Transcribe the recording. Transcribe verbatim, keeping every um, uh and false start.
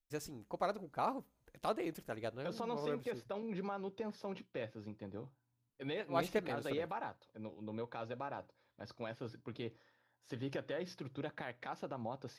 assim, comparado com o carro, tá dentro, tá ligado? Não é eu só não sei em questão de manutenção de peças, entendeu? Eu acho que é caso aí é barato. No, no meu caso é barato. Mas com essas... Porque você vê que até a estrutura, a carcaça da moto, assim,